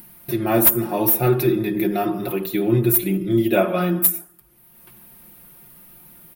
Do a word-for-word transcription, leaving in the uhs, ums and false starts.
Die meisten Haushalte in den genannten Regionen des linken Niederrheins.